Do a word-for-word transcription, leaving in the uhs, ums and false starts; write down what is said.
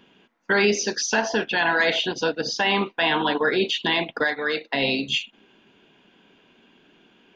Three successive generations of the same family were each named Gregory Page.